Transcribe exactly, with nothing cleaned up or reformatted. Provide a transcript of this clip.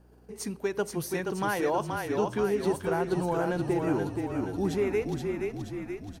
cinquenta por cento maior do que o registrado no ano anterior. O gerente